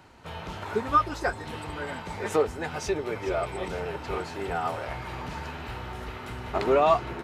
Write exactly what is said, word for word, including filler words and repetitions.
車としては全然問題ないんですね。そうですね、走る分には問題ない。調子いいな、これ。油。